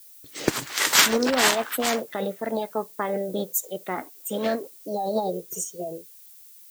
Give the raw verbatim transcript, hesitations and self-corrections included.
Mundu aberatzean Kaliforniako Palm Beach eta Zinon ia-ia iritsi ziren.